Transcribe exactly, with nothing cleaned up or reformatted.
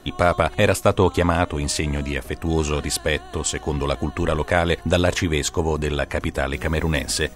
Il Papa era stato chiamato in segno di affettuoso rispetto, secondo la cultura locale, dall'arcivescovo della capitale camerunense.